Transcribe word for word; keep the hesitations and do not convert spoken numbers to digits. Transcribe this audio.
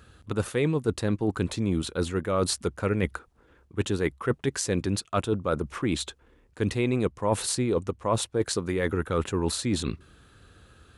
But the fame of the temple continues as regards the Karanik, which is a cryptic sentence uttered by the priest, containing a prophecy of the prospects of the agricultural season.